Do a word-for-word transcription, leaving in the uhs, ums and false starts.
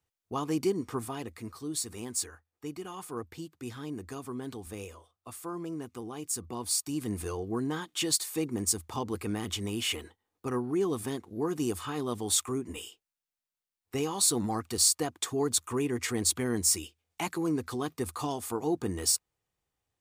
While they didn't provide a conclusive answer, they did offer a peek behind the governmental veil, affirming that the lights above Stephenville were not just figments of public imagination, but a real event worthy of high-level scrutiny. They also marked a step towards greater transparency, echoing the collective call for openness